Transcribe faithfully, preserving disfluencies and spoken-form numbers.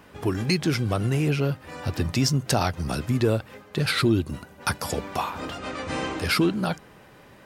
politischen Manege hat in diesen Tagen mal wieder der Schuldenakrobat. Der Schuldenakt